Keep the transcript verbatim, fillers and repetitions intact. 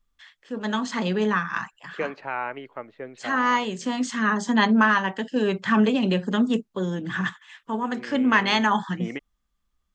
คือมันต้องใช้เวลาอย่างเงี้ยค่ะเชื่องช้ามีความเชื่องใช่ช้าเชื่องช้าฉะนั้นมาแล้วก็คือทำได้อย่างเดียวคือต้องหยิบปืนค่ะเพราะว่ามันอืขึ้นมาแน่นอมน หนีไม่